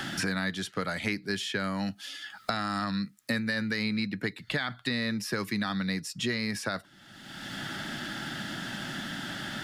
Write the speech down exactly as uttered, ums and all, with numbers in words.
And I just put, I hate this show. Um, and then they need to pick a captain. Sophie nominates Jace. Have